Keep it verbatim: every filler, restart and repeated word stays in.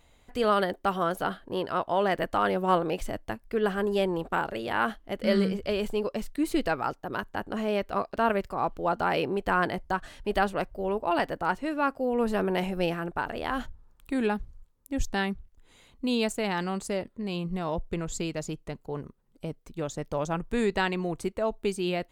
tilanne tahansa, niin oletetaan jo valmiiksi, että kyllähän Jenni pärjää. Et mm. eli, ei edes, niinku, edes kysytä välttämättä, että no hei, et, tarvitko apua tai mitään, että mitä sulle kuuluu. Oletetaan, että hyvä kuuluu, se menee hyvin ja hän pärjää. Kyllä, just näin. Niin ja sehän on se, niin ne on oppinut siitä sitten, kun et jos et ole saanut pyytää, niin muut sitten oppii siihen, että